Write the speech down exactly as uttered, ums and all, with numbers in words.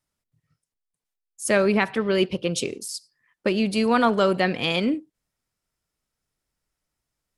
So you have to really pick and choose, but you do want to load them in